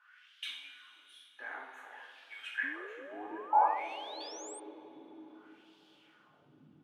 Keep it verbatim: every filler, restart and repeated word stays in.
Damn newspapers reported on the